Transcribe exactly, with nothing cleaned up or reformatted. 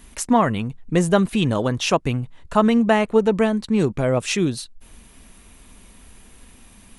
Next morning, Miss Damfino went shopping, coming back with a brand new pair of shoes.